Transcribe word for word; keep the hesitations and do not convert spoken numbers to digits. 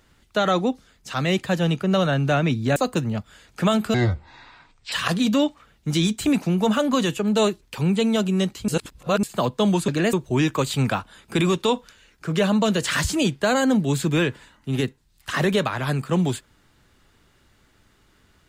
다라고 자메이카전이 끝나고 난 다음에 이야기했었거든요. 그만큼 네. 자기도 이제 이 팀이 궁금한 거죠. 좀 더 경쟁력 있는 팀에서 어떤 모습을 해서 보일 것인가. 그리고 또 그게 한 번 더 자신이 있다라는 모습을 이게 다르게 말한 그런 모습.